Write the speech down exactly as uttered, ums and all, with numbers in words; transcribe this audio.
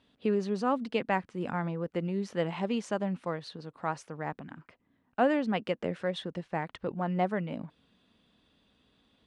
He was resolved to get back to the army with the news that a heavy Southern force was across the Rappahannock. Others might get there first with the fact, but one never knew.